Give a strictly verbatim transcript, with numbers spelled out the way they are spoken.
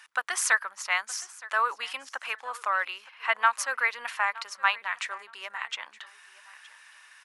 But this circumstance, though it weakened the papal authority, had not so great an effect as might naturally be imagined.